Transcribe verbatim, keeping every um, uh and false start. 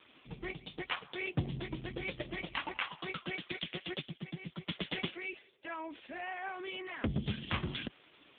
Don't fail me now.